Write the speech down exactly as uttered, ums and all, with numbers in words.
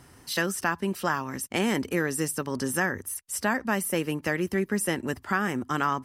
show-stopping flowers, and irresistible desserts. Start by saving thirty-three percent with Prime on all